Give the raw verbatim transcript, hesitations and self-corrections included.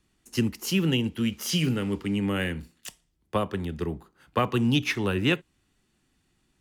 Инстинктивно, интуитивно мы понимаем, папа не друг, папа не человек,